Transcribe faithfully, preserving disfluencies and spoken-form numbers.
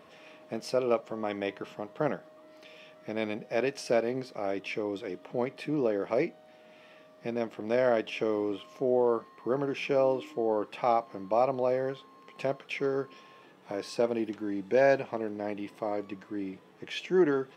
and set it up for my Maker front printer. And then in edit settings I chose a zero point two layer height, and then from there I chose four perimeter shells for top and bottom layers. For temperature, a seventy degree bed, one hundred ninety-five degree extruder,